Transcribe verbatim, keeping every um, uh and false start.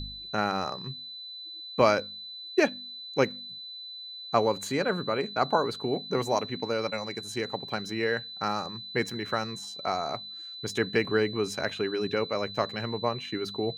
Um, but yeah, like I loved seeing everybody. That part was cool. There was a lot of people there that I only get to see a couple times a year. Um, made some new friends. Uh, Mister Big Rig was actually really dope. I like talking to him a bunch. He was cool.